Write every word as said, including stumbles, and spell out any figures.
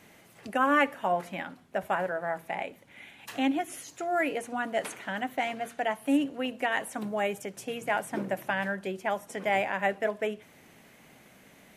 God called him the father of our faith. And his story is one that's kind of famous, but I think we've got some ways to tease out some of the finer details today. I hope it'll be